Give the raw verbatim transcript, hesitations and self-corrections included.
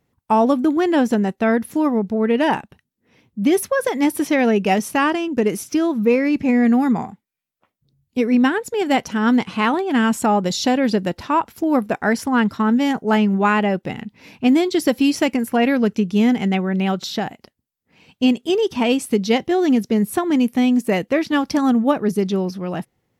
All of the windows on the third floor were boarded up. This wasn't necessarily a ghost sighting, but it's still very paranormal. It reminds me of that time that Hallie and I saw the shutters of the top floor of the Ursuline convent laying wide open, and then just a few seconds later looked again and they were nailed shut. In any case, the Jet building has been so many things that there's no telling what residuals were left.